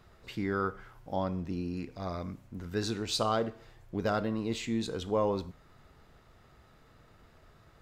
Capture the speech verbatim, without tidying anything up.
here on the, um, the visitor side without any issues, as well as